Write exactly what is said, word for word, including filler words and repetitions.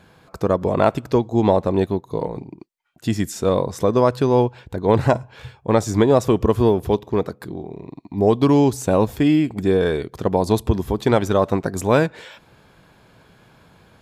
ktorá bola na TikToku, mala tam niekoľko tisíc sledovateľov, tak ona, ona si zmenila svoju profilovú fotku na takú modrú selfie, kde, ktorá bola zo spodu fotená, vyzerala tam tak zle.